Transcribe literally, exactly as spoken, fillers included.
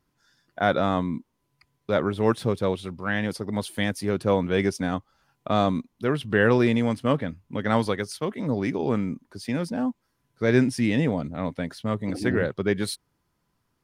at um that Resorts Hotel, which is a brand new. It's like the most fancy hotel in Vegas now. Um, there was barely anyone smoking. Like, and I was like, is smoking illegal in casinos now? Because I didn't see anyone, I don't think, smoking a cigarette. But they just